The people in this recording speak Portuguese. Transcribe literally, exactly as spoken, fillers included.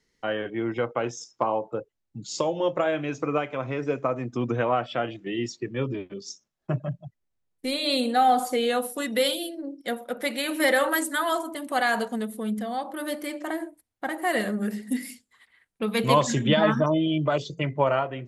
praia, viu? Já faz falta. Só uma praia mesmo pra dar aquela resetada em tudo, relaxar de vez, porque, meu Deus. Sim, nossa, e eu fui bem. Eu, eu peguei o verão, mas não alta temporada quando eu fui, então eu aproveitei para, para caramba. Aproveitei para Nossa, e viajar em baixa temporada,